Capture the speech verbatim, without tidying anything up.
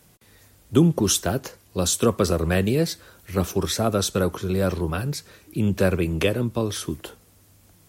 D'un costat, les tropes armènies, reforçades per auxiliars romans, intervingueren pel sud.